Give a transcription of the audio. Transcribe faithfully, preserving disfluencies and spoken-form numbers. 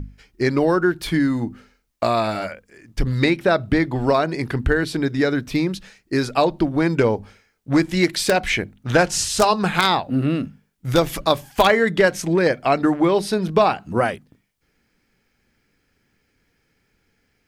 in order to uh, to make that big run in comparison to the other teams is out the window, with the exception that somehow mm-hmm. the a fire gets lit under Wilson's butt. Right.